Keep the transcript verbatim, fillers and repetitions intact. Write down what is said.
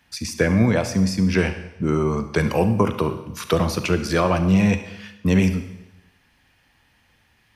systému. Ja si myslím, že ten odbor, to, v ktorom sa človek vzdeláva, nie je nevyhnutný